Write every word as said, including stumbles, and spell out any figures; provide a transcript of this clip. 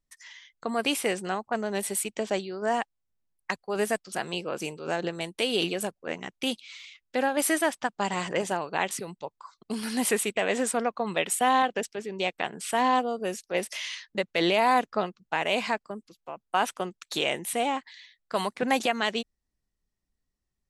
Como dices, ¿no? Cuando necesitas ayuda, acudes a tus amigos, indudablemente, y ellos acuden a ti. Pero a veces hasta para desahogarse un poco. Uno necesita a veces solo conversar después de un día cansado, después de pelear con tu pareja, con tus papás, con quien sea, como que una llamadita